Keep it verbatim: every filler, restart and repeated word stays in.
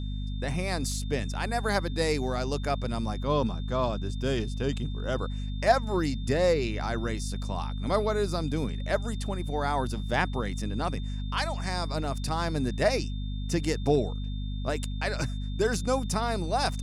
The hand spins. I never have a day where I look up and I'm like, oh my God, this day is taking forever. Every day I race the clock. No matter what it is I'm doing, every twenty-four hours evaporates into nothing. I don't have enough time in the day to get bored. Like, I don't, there's no time left.